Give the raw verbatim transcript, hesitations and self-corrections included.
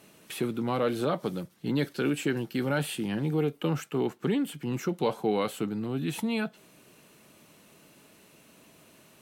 псевдомораль Запада и некоторые учебники в России, они говорят о том, что, в принципе, ничего плохого особенного здесь нет.